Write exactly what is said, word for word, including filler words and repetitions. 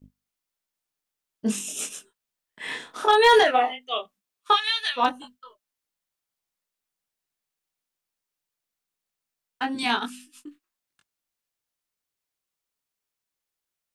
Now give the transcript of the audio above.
화면에 많이 떠. 화면에 많이 떠. 아니야.